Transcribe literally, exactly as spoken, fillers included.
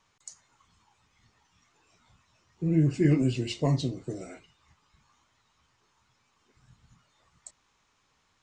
Who do you feel is responsible for that?